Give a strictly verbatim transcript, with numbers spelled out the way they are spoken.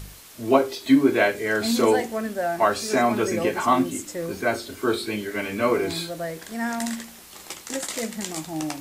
what to do with that air so like one of the, our sound doesn't get honky. Because that's the first thing you're going to notice. And we're like, you know, let's give him a home.